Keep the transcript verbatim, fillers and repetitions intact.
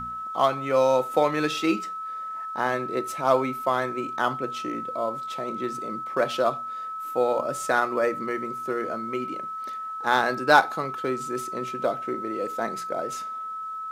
on your formula sheet, and it's how we find the amplitude of changes in pressure for a sound wave moving through a medium. And that concludes this introductory video. Thanks guys.